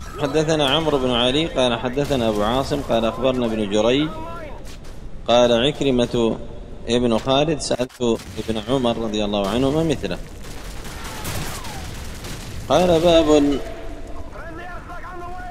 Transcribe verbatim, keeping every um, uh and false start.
حدثنا عمرو بن علي قال حدثنا أبو عاصم قال أخبرنا ابن جريج قال عكرمة ابن خالد سألت ابن عمر رضي الله عنهما مثله. قال باب